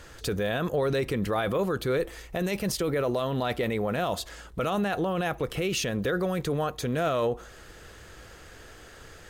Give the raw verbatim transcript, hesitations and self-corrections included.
to them, or they can drive over to it and they can still get a loan like anyone else. But on that loan application, they're going to want to know